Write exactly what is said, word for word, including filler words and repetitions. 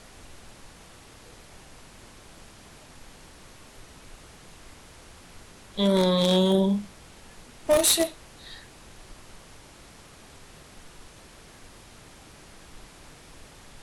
Hum, poxa.